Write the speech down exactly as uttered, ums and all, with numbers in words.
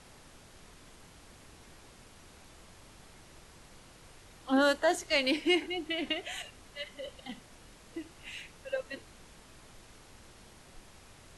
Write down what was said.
ああ、確かに。比べ